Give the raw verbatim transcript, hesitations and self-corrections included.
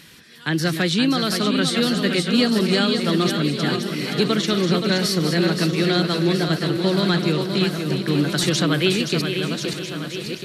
Ens afegim a les celebracions d'aquest Dia Mundial del nostre mitjà i per això nosaltres saludem la campiona del món de waterpolo, Mati Ortiz, del Club Natació Sabadell, que és